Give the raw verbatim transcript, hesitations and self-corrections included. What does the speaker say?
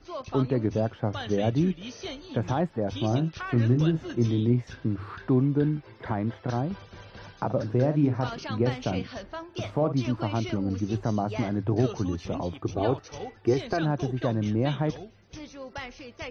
und der Gewerkschaft Verdi. Das heißt erstmal, zumindest in den nächsten Stunden kein Streik. Aber Verdi hat gestern vor diesen Verhandlungen gewissermaßen eine Drohkulisse aufgebaut. Gestern hatte sich eine Mehrheit